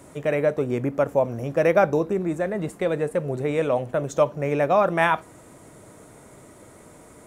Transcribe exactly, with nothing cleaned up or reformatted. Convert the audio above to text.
नहीं करेगा तो ये भी परफॉर्म नहीं करेगा। दो तीन रीज़न है जिसके वजह से मुझे ये लॉन्ग टर्म स्टॉक नहीं लगा और मैं आप